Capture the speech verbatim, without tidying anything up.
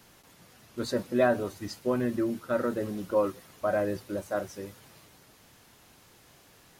Los empleados disponen de un carro de mini golf para desplazarse.